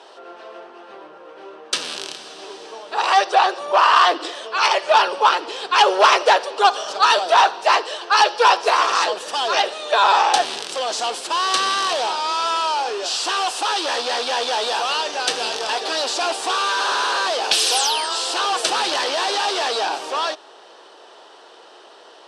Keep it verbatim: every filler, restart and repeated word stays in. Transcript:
I don't want! I don't want! I want that to go! I don't that! I don't that! I don't! Falou, shall fire! Shall fire! Yeah, yeah, yeah, yeah. I can shall fire! Shall fire! Yeah, yeah, yeah, yeah.